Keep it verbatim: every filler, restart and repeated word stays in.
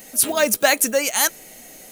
That's why it's back today, and